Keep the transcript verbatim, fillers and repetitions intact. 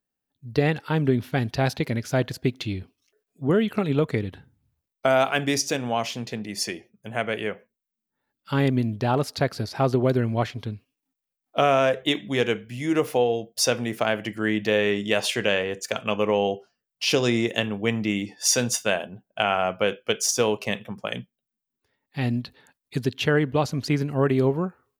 Dan, I'm doing fantastic and excited to speak to you. Where are you currently located? Uh, I'm based in Washington, D C. And how about you? I am in Dallas, Texas. How's the weather in Washington? Uh, it, we had a beautiful seventy-five degree day yesterday. It's gotten a little chilly and windy since then, uh, but but still can't complain. And is the cherry blossom season already over?